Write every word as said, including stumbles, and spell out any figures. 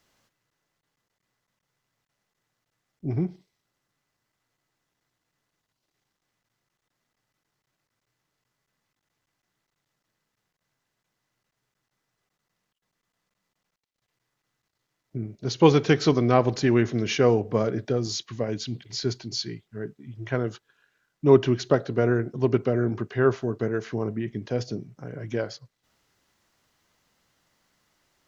Mm-hmm. I suppose it takes all the novelty away from the show, but it does provide some consistency, right? You can kind of know what to expect a better, a little bit better, and prepare for it better if you want to be a contestant, I, I guess.